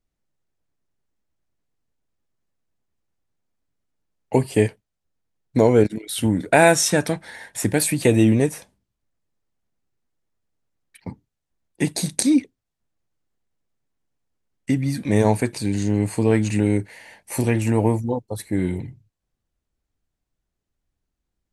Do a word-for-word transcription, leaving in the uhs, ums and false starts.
Ok. Non, mais je me souviens. Ah, si, attends. C'est pas celui qui a des lunettes? Et Kiki? Et bisous. Mais en fait, je faudrait que je le faudrait que je le revoie parce que